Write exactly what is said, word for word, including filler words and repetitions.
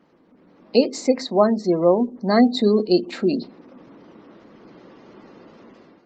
eight six one zero nine two eight three.